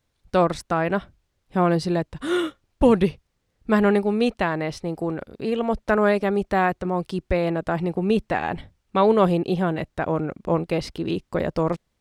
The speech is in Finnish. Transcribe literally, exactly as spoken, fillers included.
torstaina. Ja olin silleen, että podi. Mä en ole niinku mitään edes niinku ilmoittanut eikä mitään, että mä oon kipeänä tai niinku mitään. Mä unohin ihan, että on, on keskiviikko ja tor-